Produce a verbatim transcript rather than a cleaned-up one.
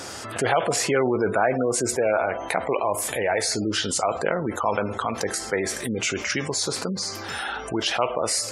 To help us here with the diagnosis, there are a couple of A I solutions out there. We call them context-based image retrieval systems, which help us